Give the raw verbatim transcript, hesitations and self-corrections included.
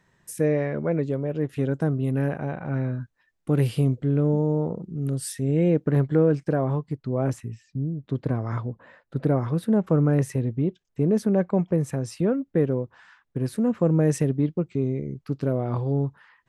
Se- bueno, yo me refiero también a, a- a, por ejemplo, no sé, por ejemplo, el trabajo que tú haces, ¿sí? Tu trabajo. Tu trabajo es una forma de servir. Tienes una compensación, pero, pero es una forma de servir porque tu trabajo